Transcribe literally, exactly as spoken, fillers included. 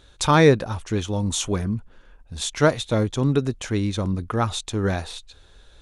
tired after his long swim, and stretched out under the trees on the grass to rest.